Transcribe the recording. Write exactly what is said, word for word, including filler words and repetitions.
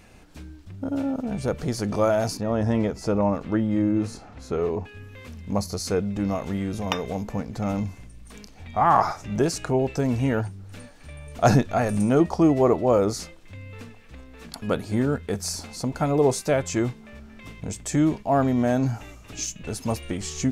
Uh, there's that piece of glass. The only thing it said on it, reuse, so it must have said do not reuse on it at one point in time. Ah, this cool thing here. I, I had no clue what it was, but here it's some kind of little statue. There's two army men. This must be shoot